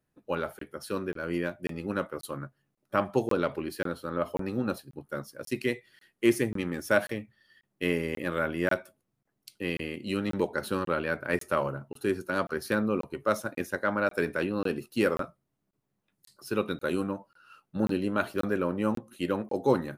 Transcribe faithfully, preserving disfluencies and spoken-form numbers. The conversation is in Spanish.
o la afectación de la vida de ninguna persona, tampoco de la Policía Nacional bajo ninguna circunstancia. Así que ese es mi mensaje eh, en realidad eh, y una invocación en realidad a esta hora. Ustedes están apreciando lo que pasa en esa Cámara treinta y uno de la izquierda, cero treinta y uno, Mundo y Lima, Girón de la Unión, Girón Ocoña.